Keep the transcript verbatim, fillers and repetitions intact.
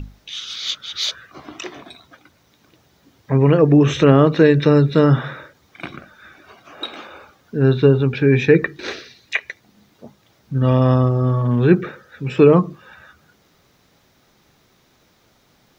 A on je obou stran, tady ta, ta, to je ten převěšek na zip, jsem se dal.